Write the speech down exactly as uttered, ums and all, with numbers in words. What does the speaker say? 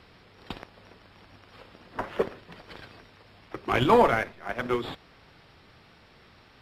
My lord, I, I have no...